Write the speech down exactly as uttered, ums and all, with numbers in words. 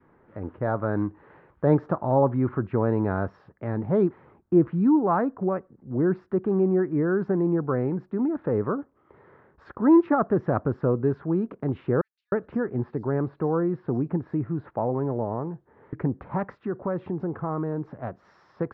and Kevin. Thanks to all of you for joining us. And hey, if you like what we're sticking in your ears and in your brains, do me a favor. Screenshot this episode this week and share it to your Instagram stories so we can see who's following along. You can text your questions and comments at six